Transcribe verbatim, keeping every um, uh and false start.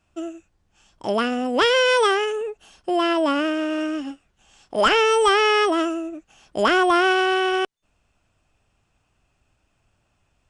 La la la, la la, la la la, la la.